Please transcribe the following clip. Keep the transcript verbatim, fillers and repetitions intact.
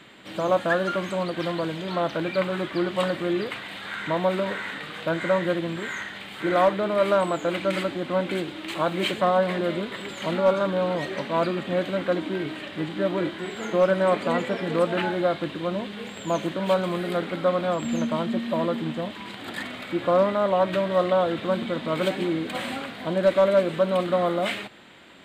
చాలా పేదరికంతో ఉన్న కుటుంబాలండి. మా తల్లిదండ్రులు కూలి పనులకు వెళ్ళి మమ్మల్ని పెంచడం జరిగింది. ఈ లాక్డౌన్ వల్ల మా తల్లిదండ్రులకు ఎటువంటి ఆర్థిక సహాయం లేదు. అందువల్ల మేము ఒక ఆరుగురు స్నేహితులను కలిపి వెజిటేబుల్ స్టోర్ అనే ఒక కాన్సెప్ట్ని డోర్ డెలివరీగా పెట్టుకొని మా కుటుంబాలను ముందుకు నడిపిద్దామనే ఒక చిన్న కాన్సెప్ట్ ఆలోచించాం. ఈ కరోనా లాక్డౌన్ వల్ల ఎటువంటి ప్రజలకి అన్ని రకాలుగా ఇబ్బంది ఉండడం వల్ల